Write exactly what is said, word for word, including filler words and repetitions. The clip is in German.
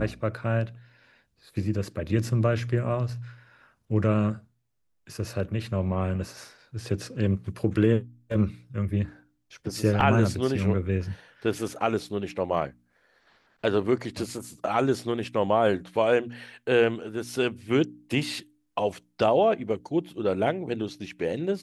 Erreichbarkeit? Wie sieht das bei dir zum Beispiel aus? Oder ist das halt nicht normal? Und das ist jetzt eben ein Problem irgendwie Das ist speziell in meiner alles nur nicht, Beziehung gewesen. das ist alles nur nicht normal. Also wirklich, das ist alles nur nicht normal. Vor allem, ähm, das äh, wird dich auf Dauer, über kurz oder lang, wenn du es nicht beendest,